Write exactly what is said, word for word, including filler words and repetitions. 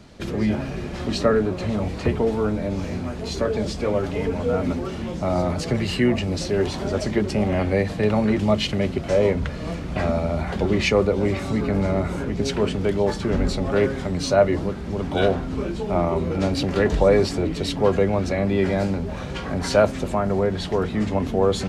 We we started to you know take over and, and, and start to instill our game on them. And, uh, it's going to be huge in this series because that's a good team, man. They they don't need much to make you pay, and uh, but we showed that we we can uh, we can score some big goals too. I mean, some great. I mean, Savvy, what what a goal, um, and then some great plays to, to score big ones. Andy again, and, and Seth to find a way to score a huge one for us.